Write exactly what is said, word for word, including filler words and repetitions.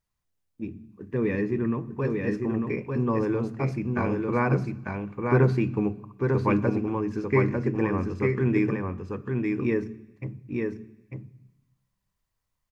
Y te voy a decir uno, te pues voy a es decir como uno, que pues no es de los como que así no de tan los raros, así tan pero raros, sí como pero que sí falta así como como dices que que, falta así que te como dices levantas que, que te sorprendido levantas sorprendido y es y es